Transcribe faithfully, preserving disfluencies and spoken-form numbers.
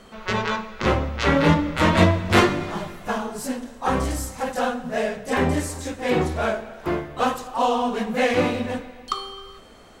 thousand artists have done their damnedest to paint her, but all in vain.